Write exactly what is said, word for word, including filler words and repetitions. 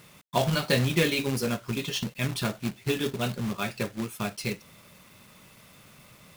Auch nach der Niederlegung seiner politischen Ämter blieb Hildebrand im Bereich der Wohlfahrt tätig.